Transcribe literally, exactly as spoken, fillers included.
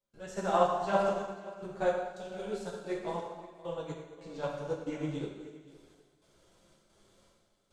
Mesela altıncı haftada bir kaybedeceğini görüyorsak direkt sonra ikinci haftada diyebiliyor.